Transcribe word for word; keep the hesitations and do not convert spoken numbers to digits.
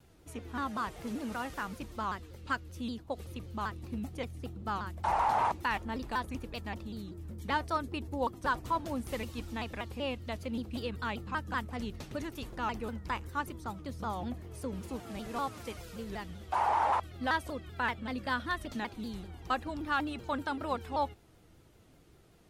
สิบห้าบาทถึงหนึ่งร้อยสามสิบบาทผักชีหกสิบบาทถึงเจ็ดสิบบาท แปดนาฬิกาสี่สิบเอ็ดนาทีดาวโจนส์ปิดบวกจากข้อมูลเศรษฐกิจในประเทศดัชนี พี เอ็ม ไอ ภาคการผลิตพฤศจิกายนแตะ ห้าสิบสองจุดสอง สูงสุดในรอบเจ็ดเดือนล่าสุด แปดนาฬิกาห้าสิบนาทีปทุมธานีพลตำรวจโท